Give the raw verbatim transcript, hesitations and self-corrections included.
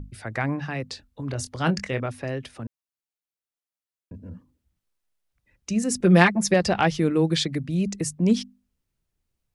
die Vergangenheit um das Brandgräberfeld von Dieses bemerkenswerte archäologische Gebiet ist nicht